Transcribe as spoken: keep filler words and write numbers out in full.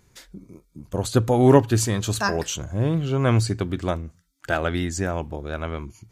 Proste urobte si niečo tak spoločné, hej? Že nemusí to byť len televízia, alebo ja neviem,